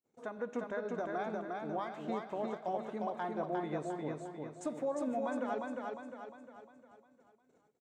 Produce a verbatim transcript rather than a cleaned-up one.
attempted to tell the man, the man what he thought of him and about his school. So for a moment,